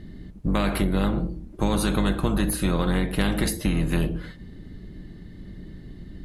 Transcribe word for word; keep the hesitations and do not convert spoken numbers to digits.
Buckingham pose come condizione che anche Stevie